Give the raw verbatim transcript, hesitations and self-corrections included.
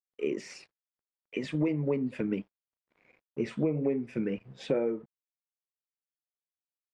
it's it's win-win for me. It's win-win for me. So